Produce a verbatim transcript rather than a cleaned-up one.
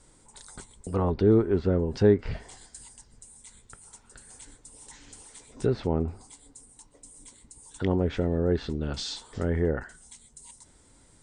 what I'll do is I will take this one and I'll make sure I'm erasing this right here.